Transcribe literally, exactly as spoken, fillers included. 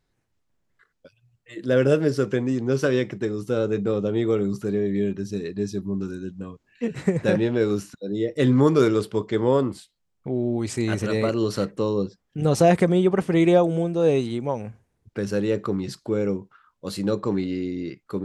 Eh, La verdad me sorprendí, no sabía que te gustaba Death Note. A mí igual me gustaría vivir en ese, en ese mundo de Death Note. También me gustaría el mundo de los Pokémon, Uy, sí, sería... atraparlos a todos. No, sabes que a mí yo preferiría un mundo de Digimon. Empezaría con mi Squirtle, o si no con mi, con